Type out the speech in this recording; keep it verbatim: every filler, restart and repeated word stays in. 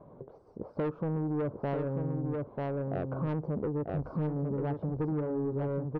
social media following, uh, content that you're consuming, you're watching videos, or